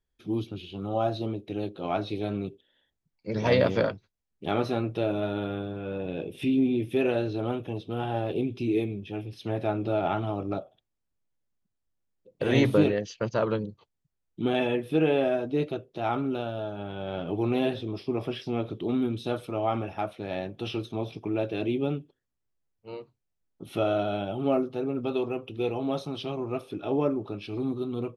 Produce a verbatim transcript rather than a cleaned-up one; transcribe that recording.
فلوس، مش عشان هو عايز يعمل تراك او عايز يغني. الحقيقة يعني فعلا. يعني مثلا انت، في فرقة زمان كان اسمها ام تي ام، مش عارف انت سمعت عن ده عنها ولا لا. تقريبا الفرق يعني سمعتها قبل كده. ما الفرقة دي كانت عاملة أغنية مشهورة فشخ اسمها كانت أمي مسافرة وأعمل حفلة، يعني انتشرت في مصر كلها تقريبا. مم. فهم تقريبا اللي بدأوا الراب تجاري، هم أصلا شهروا الراب في الأول وكان شهرهم من ضمن راب